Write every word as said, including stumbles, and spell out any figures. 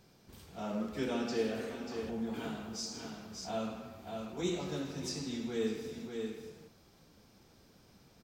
Um, good idea. idea. Warm your hands. hands. Um, uh, we are going to continue with with.